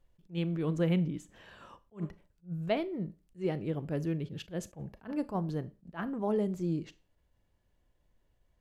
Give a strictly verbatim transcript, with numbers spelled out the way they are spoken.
nehmen wir unsere Handys. Und wenn Sie an Ihrem persönlichen Stresspunkt angekommen sind, dann wollen Sie